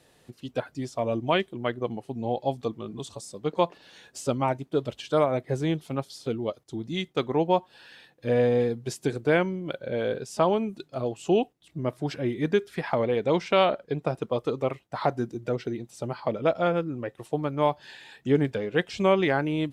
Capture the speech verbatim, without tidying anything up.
في تحديث على المايك، المايك ده المفروض ان هو افضل من النسخه السابقه. السماعه دي بتقدر تشتغل على جهازين في نفس الوقت، ودي تجربه آه باستخدام آه ساوند او صوت ما فيهوش اي ايديت، في حواليه دوشه انت هتبقى تقدر تحدد الدوشه دي انت سامعها ولا لا. الميكروفون من نوع يوني دايركشنال، يعني